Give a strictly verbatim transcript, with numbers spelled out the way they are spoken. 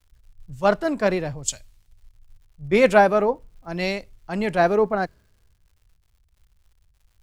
વર્તન કરી રહ્યો છે. બે ડ્રાઈવરો અને અન્ય ડ્રાઈવરો પણ